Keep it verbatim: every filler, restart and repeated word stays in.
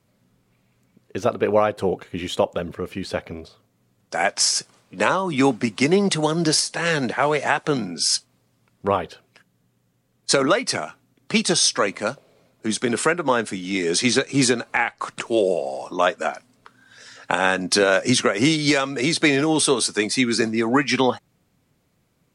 Is that the bit where I talk because you stop them for a few seconds? That's... Now you're beginning to understand how it happens. Right. So later, Peter Straker, who's been a friend of mine for years, he's a, he's an actor like that. And uh, he's great. He um, he's been in all sorts of things. He was in the original